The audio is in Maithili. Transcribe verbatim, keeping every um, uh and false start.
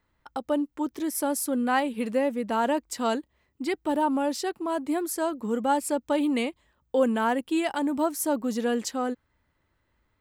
अपन पुत्रसँ सुननाइ हृदयविदारक छल जे परामर्शक माध्यमसँ घुरबासँ पहिने ओ नारकीय अनुभवसँ गुजरल छल।